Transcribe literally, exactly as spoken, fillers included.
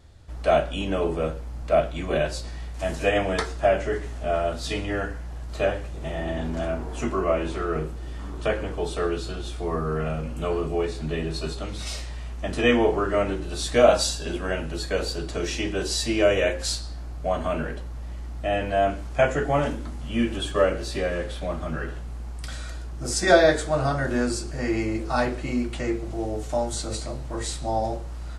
dot e nova dot u s. And today I'm with Patrick, uh, Senior Tech and uh, Supervisor of Technical Services for uh, Nova Voice and Data Systems. And today what we're going to discuss is we're going to discuss the Toshiba C I X one hundred. And uh, Patrick, why don't you describe the C I X one hundred? The C I X one hundred is a I P capable phone system for small